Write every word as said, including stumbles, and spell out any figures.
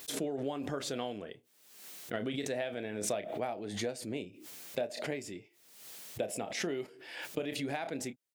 for one person only. Right? We get to heaven and it's like, wow, it was just me. That's crazy. That's not true. But if you happen to